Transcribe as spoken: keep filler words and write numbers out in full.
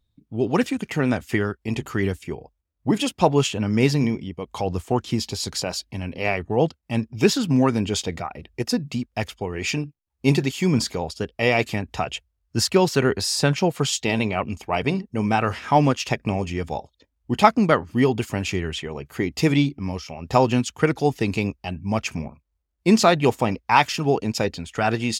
Well, what if you could turn that fear into creative fuel? We've just published an amazing new ebook called The Four Keys to Success in an A I World. And this is more than just a guide. It's a deep exploration into the human skills that A I can't touch, the skills that are essential for standing out and thriving, no matter how much technology evolves. We're talking about real differentiators here, like creativity, emotional intelligence, critical thinking, and much more. Inside, you'll find actionable insights and strategies